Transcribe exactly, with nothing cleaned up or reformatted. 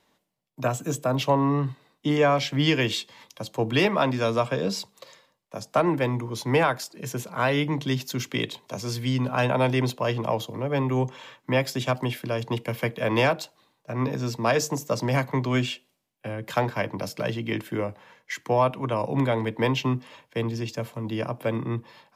das ist dann schon eher schwierig. Das Problem an dieser Sache ist, dass dann, wenn du es merkst, ist es eigentlich zu spät. Das ist wie in allen anderen Lebensbereichen auch so. Ne? Wenn du merkst, ich habe mich vielleicht nicht perfekt ernährt, dann ist es meistens das Merken durch äh, Krankheiten. Das Gleiche gilt für Sport oder Umgang mit Menschen, wenn die sich da von dir abwenden.